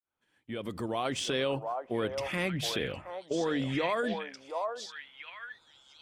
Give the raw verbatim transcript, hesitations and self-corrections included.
You have a garage sale or a tag sale or a yard